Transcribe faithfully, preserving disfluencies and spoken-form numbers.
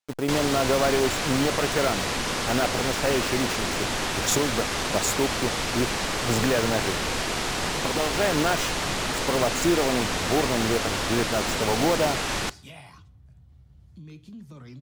непременно оговаривалась не про тирана, она про настоящие личности, их судьбы, поступки, их взгляды на жизнь. Продолжаем наш спровоцированный бурным летом девятнадцатого года